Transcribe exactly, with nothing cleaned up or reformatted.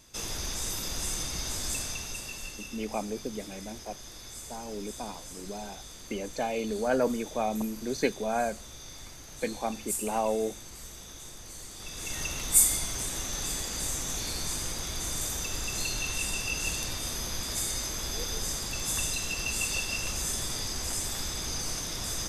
มีความรู้สึกอย่างไรบ้างครับเศร้าหรือเปล่าหรือว่าเสียใจหรือว่าเรามีความรู้สึกว่าเป็นความผิดเรา